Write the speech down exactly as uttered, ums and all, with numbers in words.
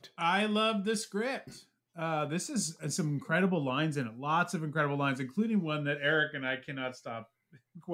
I love the script. Uh, this is some incredible lines in it. Lots of incredible lines, including one that Eric and I cannot stop